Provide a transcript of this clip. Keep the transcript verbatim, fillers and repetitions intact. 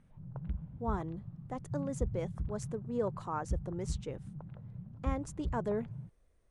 One, that Elizabeth was the real cause of the mischief, and the other,